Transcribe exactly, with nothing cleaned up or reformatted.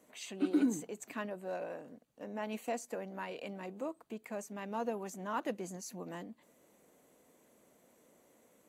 Actually, it's it's kind of a, a manifesto in my in my book, because my mother was not a businesswoman.